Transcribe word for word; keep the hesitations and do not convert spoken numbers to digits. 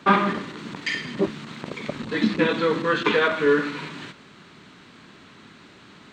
Sixth canto, first chapter.